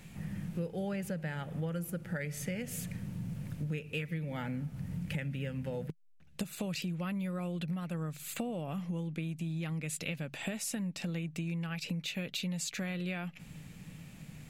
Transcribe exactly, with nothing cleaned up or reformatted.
We're always about what is the process where everyone can be involved. The forty-one-year-old mother of four will be the youngest ever person to lead the Uniting Church in Australia.